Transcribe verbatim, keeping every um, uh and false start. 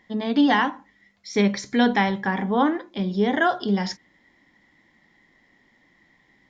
minería se explota el carbón, el hierro y las